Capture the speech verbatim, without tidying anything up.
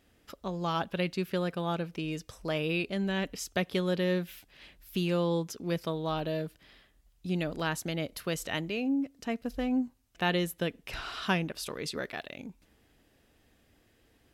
a lot, but I do feel like a lot of these play in that speculative field with a lot of, you know, last minute twist ending type of thing. That is the kind of stories you are getting.